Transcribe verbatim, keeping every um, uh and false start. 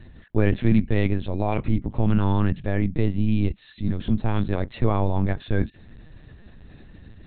where it's really big. There's a lot of people coming on. It's very busy. It's, you know, sometimes they're like two hour long episodes.